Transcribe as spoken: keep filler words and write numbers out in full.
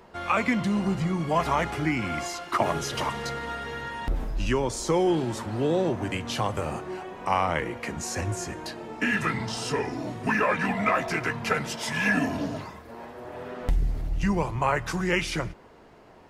I can do with you what I please, construct. Your souls war with each other. I can sense it. Even so, we are united against you. You are my creation.